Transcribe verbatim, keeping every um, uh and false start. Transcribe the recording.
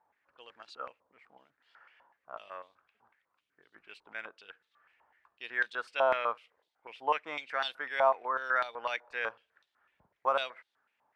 of myself this morning. Uh, give me just a minute to get here. Just uh, was looking, trying to figure out where I would like to, what I